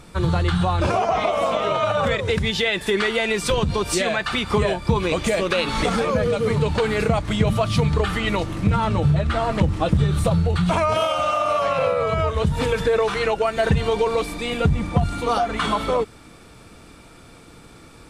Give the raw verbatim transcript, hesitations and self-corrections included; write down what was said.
Talibano, per deficiente mi viene sotto, zio, yeah, ma è piccolo, yeah, come okay. Studente. Non hai capito, con il rap io faccio un provino, nano è nano, altezza bocchino. Oh! Con lo stile te rovino, quando arrivo con lo stile ti passo la rima.